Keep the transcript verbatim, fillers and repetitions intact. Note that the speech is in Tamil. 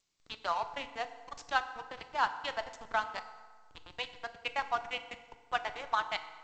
இந்த ஆபரேட்டர் டூ ஸ்டார் ஹோட்டலுக்கு அதிக விலை சொல்றாங்க. இனிமே இவங்க கிட்ட ஹாலிடே ட்ரிப் புக் பண்ணவே மாட்டேன்.